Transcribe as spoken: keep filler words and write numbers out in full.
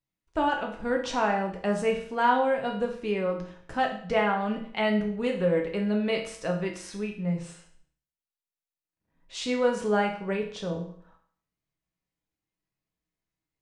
thought of her child as a flower of the field, cut down and withered in the midst of its sweetness. She was like Rachel,